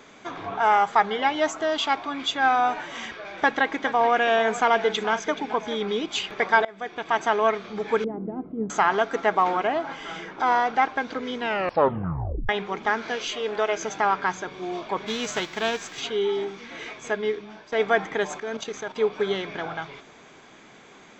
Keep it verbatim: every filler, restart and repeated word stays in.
familia este și atunci petrec câteva ore în sala de gimnastică cu copiii mici, pe care văd pe fața lor bucuria de a fi în sală câteva ore, dar pentru mine mai importantă și îmi doresc să stau acasă cu copiii, să-i cresc și să-i văd crescând și să fiu cu ei împreună.